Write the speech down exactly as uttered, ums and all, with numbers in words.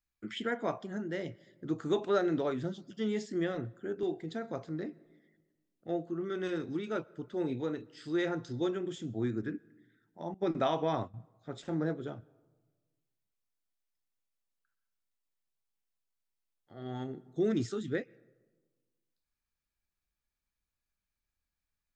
필요할 것 같긴 한데 그래도 그것보다는 너가 유산소 꾸준히 했으면 그래도 괜찮을 것 같은데? 어 그러면은 우리가 보통 이번에 주에 한 두 번 정도씩 모이거든? 어, 한번 나와봐. 같이 한번 해보자. 어 공은 있어 집에?